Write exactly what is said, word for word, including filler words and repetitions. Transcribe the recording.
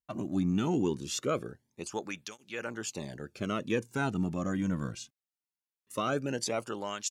Not what we know we'll discover. It's what we don't yet understand or cannot yet fathom about our universe. Five minutes after launch,